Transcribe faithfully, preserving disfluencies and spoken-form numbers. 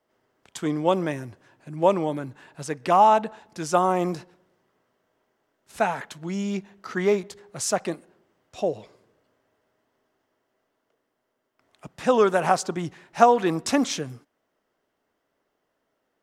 between one man and one woman as a God-designed fact, we create a second pole. A pillar that has to be held in tension.